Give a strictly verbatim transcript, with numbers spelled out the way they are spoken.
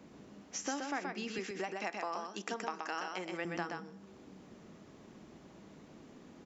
Stir-fried beef with black pepper, ikan bakar and rendang.